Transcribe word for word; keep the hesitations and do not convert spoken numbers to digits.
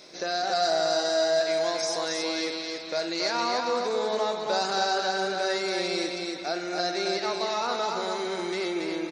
والصيف فليعبدوا رب هذا البيت الذي أطعمهم